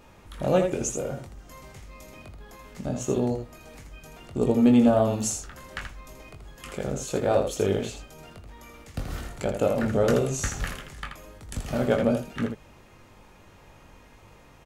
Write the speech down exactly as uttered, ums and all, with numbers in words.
I like this though. Nice little, little mini gnomes. Okay, let's check out upstairs. Got the umbrellas. I got my...